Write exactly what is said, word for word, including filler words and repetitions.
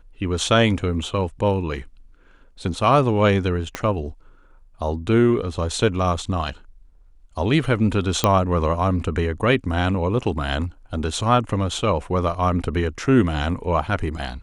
He was saying to himself boldly, "Since either way there is trouble, I'll do as I said last night. I'll leave heaven to decide whether I'm to be a great man or a little man, and decide for myself whether I'm to be a true man or a happy man."